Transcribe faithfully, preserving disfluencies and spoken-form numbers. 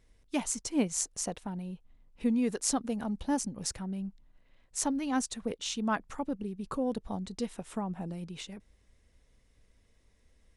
"Yes, it is," said Fanny, who knew that something unpleasant was coming, something as to which she might probably be called upon to differ from her ladyship.